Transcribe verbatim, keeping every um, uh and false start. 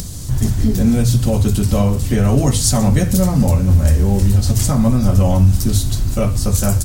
Den är resultatet av flera års samarbete mellan Malin och mig, och vi har satt samman den här dagen just för att, så att säga,